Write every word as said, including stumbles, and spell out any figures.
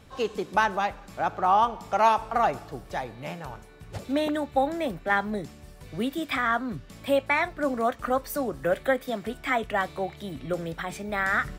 กินติดบ้านไว้รับรองกรอบอร่อยถูกใจแน่นอนเมนูโป๊งเหน่งปลาหมึกวิธีทำเทแป้งปรุงรสครบสูตรรสกระเทียมพริกไทยตราโกกิลงในภาชนะ